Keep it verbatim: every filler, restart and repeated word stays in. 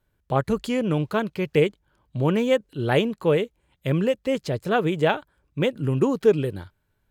ᱯᱟᱴᱷᱚᱠᱤᱭᱟᱹ ᱱᱚᱝᱠᱟᱱ ᱠᱮᱴᱮᱡ ᱢᱚᱱᱮᱭᱮᱫ ᱞᱟᱭᱤᱱ ᱠᱚᱭ ᱮᱢᱞᱮᱫ ᱛᱮ ᱪᱟᱪᱞᱟᱣᱤᱡ ᱟᱜ ᱢᱮᱫ ᱞᱩᱸᱰᱩ ᱩᱛᱟᱹᱨ ᱞᱮᱱᱟ ᱾